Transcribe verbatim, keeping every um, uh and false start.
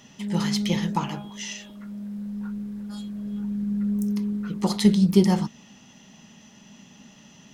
Tu peux respirer par la bouche. Et pour te guider davantage,